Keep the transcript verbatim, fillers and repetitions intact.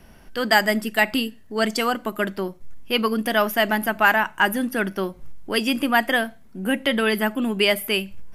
तो दादांची काठी वरच्यावर पकडतो. हे बघून तर रावसाहेबांचा पारा अजून चढतो. वैजयंती मात्र घट्ट डोळे झाकून उभी असते.